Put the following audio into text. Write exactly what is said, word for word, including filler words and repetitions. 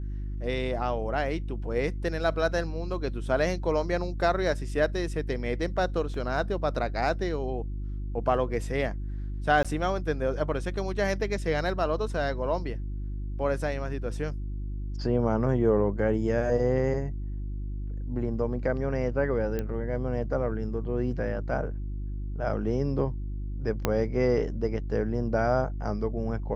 Eh, ahora, hey, tú puedes tener la plata del mundo, que tú sales en Colombia en un carro y así sea, te, se te meten para extorsionarte o para atracarte o, o para lo que sea. O sea, así me hago entender. O sea, por eso es que mucha gente que se gana el baloto se va de Colombia, por esa misma situación. Sí, mano, yo lo que haría es blindo mi camioneta, que voy a tener una camioneta, la blindo todita, ya tal. La blindo. Después de que, de que esté blindada, ando con un escolta.